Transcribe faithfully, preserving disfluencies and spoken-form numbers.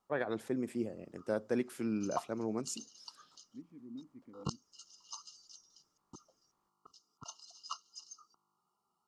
اتفرج على الفيلم فيها يعني. انت انت ليك في الافلام الرومانسي؟ ليه في الرومانسي كمان؟